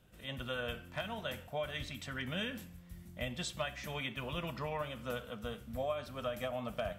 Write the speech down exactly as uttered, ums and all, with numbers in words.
Into the panel, they're quite easy to remove, and just make sure you do a little drawing of the, of the wires where they go on the back.